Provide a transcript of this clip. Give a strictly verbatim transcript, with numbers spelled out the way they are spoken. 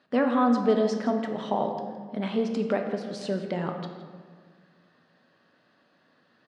There Hans bid us come to a halt, and a hasty breakfast was served out.